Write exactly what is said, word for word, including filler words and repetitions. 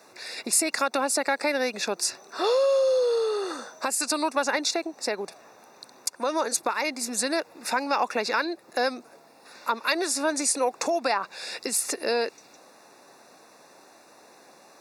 Ich sehe gerade, du hast ja gar keinen Regenschutz. Hast du zur Not was einstecken? Sehr gut. Wollen wir uns beeilen? In diesem Sinne fangen wir auch gleich an. Ähm, am einundzwanzigsten Oktober ist... Äh,